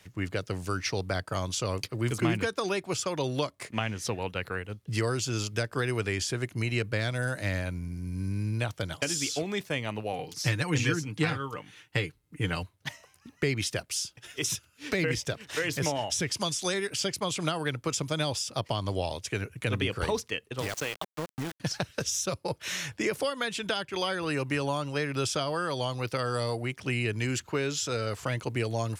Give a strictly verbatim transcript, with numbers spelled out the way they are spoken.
we've got the virtual background. So we've, we've got the Lake Wissota look. Mine is so well decorated. Yours is decorated with a Civic Media banner and nothing else. That is the only thing on the walls and that was in your, this entire yeah. room. Hey, you know, baby steps. It's baby very, steps. Very small. It's six months later, six months from now, we're going to put something else up on the wall. It's going to going to be, be a great. Post-it. It'll yep. say. So the aforementioned Doctor Lyerly will be along later this hour, along with our uh, weekly uh, news quiz. Uh, Frank will be along